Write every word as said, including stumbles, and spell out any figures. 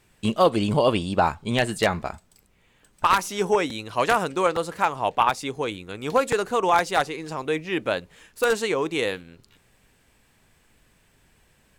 赢二比零或二比一吧，应该是这样吧。巴西会赢，好像很多人都是看好巴西会赢的。你会觉得克罗埃西亚其实这场对日本算是有点